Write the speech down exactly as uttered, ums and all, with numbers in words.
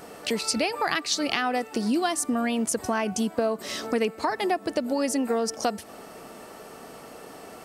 Today we're actually out at the U S Marine Supply Depot, where they partnered up with the Boys and Girls Club